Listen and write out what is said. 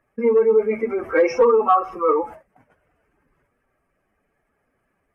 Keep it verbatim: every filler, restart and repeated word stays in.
ఎవరెవరి రీతి మీరు క్రైస్తవులుగా మారుస్తున్నారు.